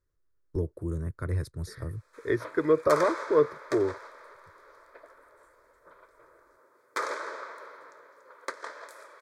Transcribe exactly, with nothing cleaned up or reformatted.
Loucura, né? Cara irresponsável. Esse caminhão tava a quanto, pô?